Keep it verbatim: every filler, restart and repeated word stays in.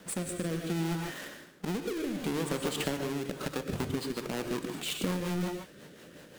Since that I do, really what I do is I just try to read a couple pages of the Bible each day.